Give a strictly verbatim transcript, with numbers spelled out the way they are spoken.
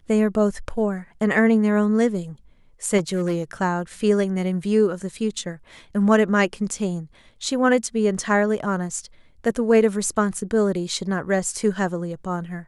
"They are both poor and earning their own living," said Julia Cloud, feeling that in view of the future and what it might contain, she wanted to be entirely honest, that the weight of responsibility should not rest too heavily upon her.